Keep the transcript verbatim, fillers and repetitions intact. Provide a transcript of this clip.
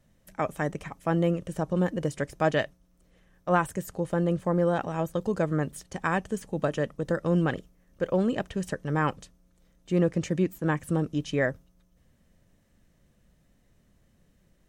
outside the cap funding to supplement the district's budget. Alaska's school funding formula allows local governments to add to the school budget with their own money, but only up to a certain amount. Juneau contributes the maximum each year.